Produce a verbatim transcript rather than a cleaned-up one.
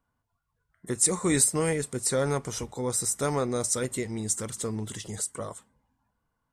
Для цього існує і спеціальна пошукова система на сайті Міністерства внутрішніх справ.